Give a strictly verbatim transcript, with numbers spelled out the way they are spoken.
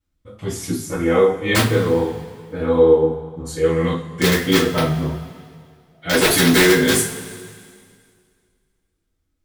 Pues sí, estaría bien, pero, pero no sé, uno no tiene que ir tanto. A excepción de,